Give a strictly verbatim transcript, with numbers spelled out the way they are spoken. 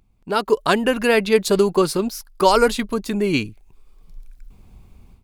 నాకు under graduate చదువు కోసం స్కాలర్షిప్ వచ్చింది.